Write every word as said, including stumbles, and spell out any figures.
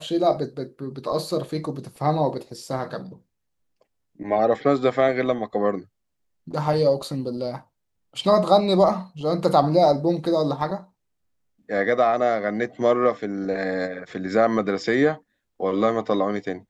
لا بت بت بتأثر فيك وبتفهمها وبتحسها كمان. ما عرفناش ده فعلا غير لما كبرنا. ده حقيقة أقسم بالله. مش ناوي تغني بقى؟ مش أنت تعمل لها ألبوم كده ولا حاجة؟ يا جدع انا غنيت مره في ال- في الاذاعه المدرسيه، والله ما طلعوني تاني.